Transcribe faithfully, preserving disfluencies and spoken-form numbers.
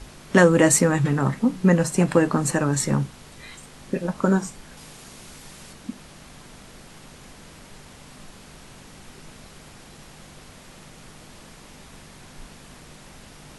la duración es menor, ¿no? Menos tiempo de conservación. Pero los conoces.